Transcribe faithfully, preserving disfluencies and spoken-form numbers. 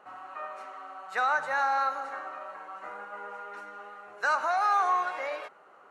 Georgia, the whole day.